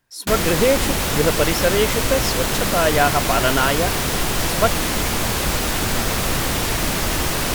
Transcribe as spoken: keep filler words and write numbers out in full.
स्वगृहेषु गृहपरिसरेषु च स्वच्छतायाः पालनाय स्व